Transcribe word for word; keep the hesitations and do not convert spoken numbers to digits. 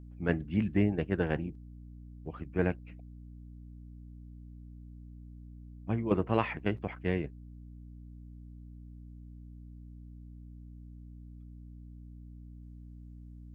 منديل بينا كده غريب، واخد بالك؟ ايوه ده طلع حكايته حكايه.